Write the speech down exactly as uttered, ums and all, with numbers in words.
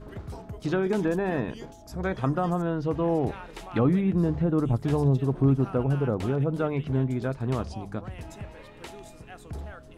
기자회견 내내 상당히 담담하면서도 여유 있는 태도를 박주성 선수가 보여줬다고 하더라고요. 현장에 김현기 기자가 다녀왔으니까.